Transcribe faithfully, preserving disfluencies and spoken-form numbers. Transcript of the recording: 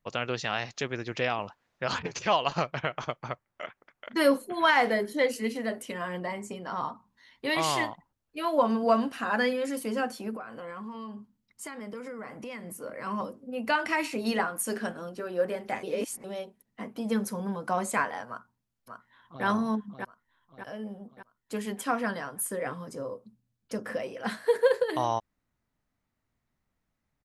我当时都想，哎，这辈子就这样了，然后就跳了。对，户外的确实是的，挺让人担心的哈，因为是，哦，因为我们我们爬的，因为是学校体育馆的，然后下面都是软垫子，然后你刚开始一两次可能就有点胆怯，因为哎，毕竟从那么高下来嘛，然哦，后，嗯，就是跳上两次，然后就就可以了。哦。